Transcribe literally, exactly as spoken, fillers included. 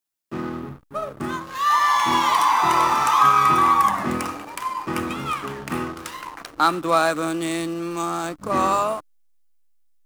I'm driving in my car.